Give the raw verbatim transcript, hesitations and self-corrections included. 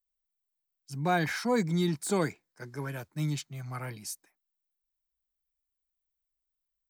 С большой гнильцой, как говорят нынешние моралисты.